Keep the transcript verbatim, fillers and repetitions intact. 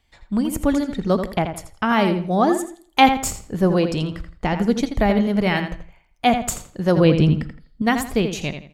Мы используем предлог at. I was at the wedding. Так звучит правильный вариант. At the wedding. На встрече.